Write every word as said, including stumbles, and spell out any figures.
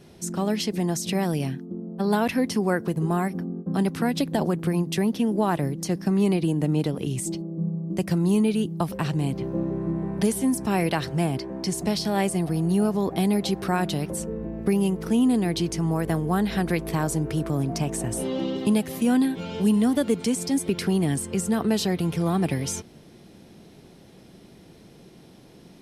scholarship in Australia allowed her to work with Mark on a project that would bring drinking water to a community in the Middle East, the community of Ahmed. This inspired Ahmed to specialize in renewable energy projects, bringing clean energy to more than one hundred thousand people in Texas. In Acciona, we know that the distance between us is not measured in kilometers,